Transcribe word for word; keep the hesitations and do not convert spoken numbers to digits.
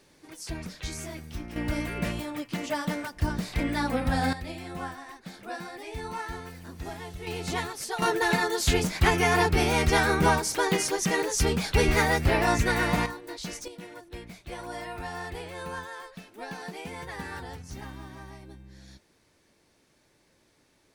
She said, kick it with me and we can drive in my car. And now we're running wild, running wild. I work three jobs, so I'm not on the streets. I got a big dumb boss, but this was kinda sweet. We had a girls' night out, now she's teaming with me. Yeah, we're running wild, running out of time.